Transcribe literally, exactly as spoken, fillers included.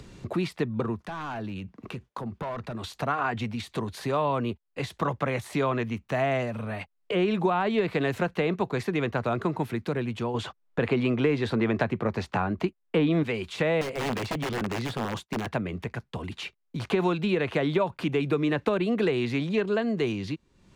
conquiste brutali che comportano stragi, distruzioni, espropriazione di terre. E il guaio è che nel frattempo questo è diventato anche un conflitto religioso, perché gli inglesi sono diventati protestanti e invece, e invece gli irlandesi sono ostinatamente cattolici. Il che vuol dire che agli occhi dei dominatori inglesi gli irlandesi